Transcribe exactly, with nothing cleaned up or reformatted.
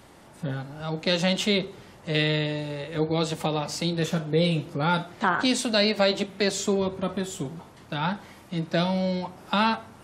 É, é o que a gente, é, eu gosto de falar assim, deixar bem claro, tá. que isso daí vai de pessoa para pessoa, tá? Então, a